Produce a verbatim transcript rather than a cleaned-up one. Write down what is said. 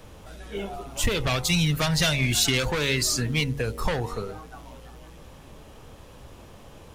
确保经营方向与协会使命的扣合